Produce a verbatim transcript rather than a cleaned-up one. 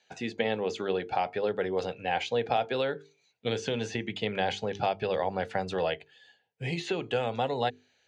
Matthews Band was really popular, but he wasn't nationally popular. And as soon as he became nationally popular, all my friends were like, he's so dumb. I don't like